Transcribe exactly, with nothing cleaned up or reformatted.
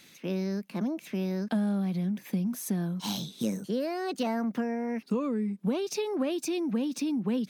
through, coming through. Oh, I don't think so. Hey, you. You jumper. Sorry. Waiting, waiting, waiting, waiting.